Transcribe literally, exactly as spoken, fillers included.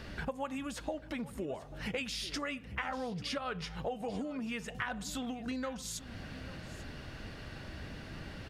of what he was hoping for. A straight arrow judge over whom he has absolutely no...